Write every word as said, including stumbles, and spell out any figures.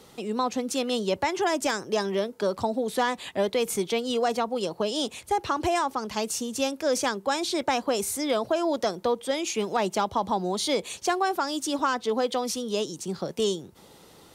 余茂春见面也搬出来讲，两人隔空互酸。而对此争议，外交部也回应，在庞佩奥访台期间，各项官事拜会、私人会晤等都遵循外交泡泡模式，相关防疫计划指挥中心也已经核定。